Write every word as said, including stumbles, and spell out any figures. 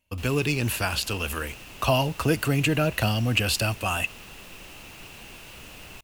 Ability and fast delivery. Call, click Grainger dot com or just stop by.